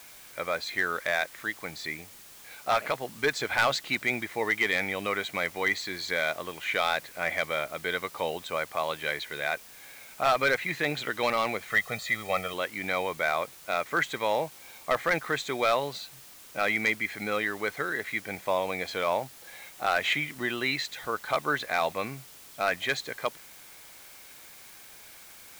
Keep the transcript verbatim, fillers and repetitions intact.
of us here at Frequency. A couple bits of housekeeping before we get in. You'll notice my voice is uh, a little shot. I have a, a bit of a cold, so I apologize for that. Uh, but a few things that are going on with Frequency we wanted to let you know about. Uh, first of all, our friend Krista Wells, uh, you may be familiar with her if you've been following us at all. Uh, she released her covers album uh, just a couple